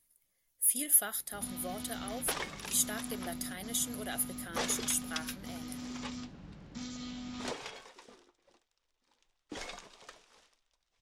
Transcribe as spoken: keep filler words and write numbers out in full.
Vielfach tauchen Worte auf, die stark dem lateinischen oder afrikanischen Sprachen ähneln.